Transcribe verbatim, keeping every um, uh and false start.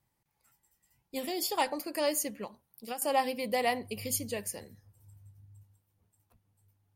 Ils réussirent à contrecarrer ces plans, grâce à l'arrivée d'Alan et Chrissy Jackson.